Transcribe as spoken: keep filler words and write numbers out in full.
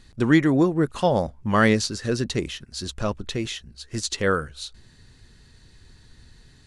The reader will recall Marius's hesitations, his palpitations, his terrors.